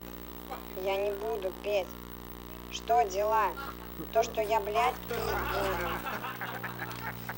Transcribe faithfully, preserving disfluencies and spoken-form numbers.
Я не буду петь. Что дела? То, что я, блядь, пить буду.